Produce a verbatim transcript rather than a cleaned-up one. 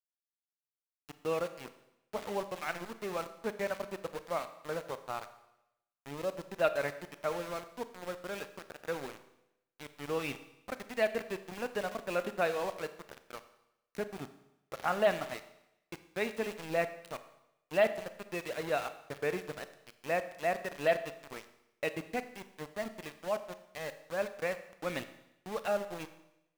dooro iyo wax walba macna wixii waa ku keenay markii dab waxba laga soo saaray dawladda sidaad aragtid waxa weeye waa ku qumay barel isku xirxiro way bilooyin marka sidaa darteed jumladana marka la dhisayo waa wax la isku xirxiro kadib waxaan leenahay especially in Latin Latin sideedii ayaa comparison Latin Latin Latin way a detective essentially watches twelve dressed women who always